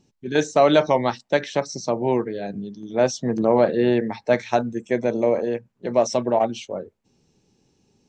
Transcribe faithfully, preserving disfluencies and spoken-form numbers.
لسه اقول لك، هو محتاج شخص صبور يعني، الرسم اللي هو ايه، محتاج حد كده اللي هو ايه، يبقى صبره عالي شويه.